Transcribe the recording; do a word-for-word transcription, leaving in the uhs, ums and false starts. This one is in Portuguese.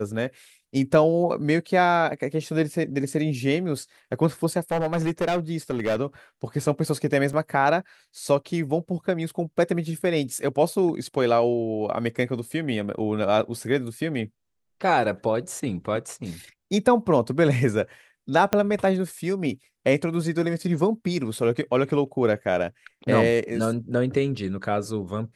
né? Então, meio que a, a questão deles, ser- deles serem gêmeos é como se fosse a forma mais literal disso, tá ligado? Porque são pessoas que têm a mesma cara, só que vão por caminhos completamente diferentes. Eu posso spoiler o, a mecânica do filme, a- o, a- o segredo do filme? Cara, pode sim, pode sim. Então, pronto, beleza. Lá pela metade do filme é introduzido o elemento de vampiros. Olha que, olha que loucura, cara. Não, É, não, não entendi. No caso, vamp...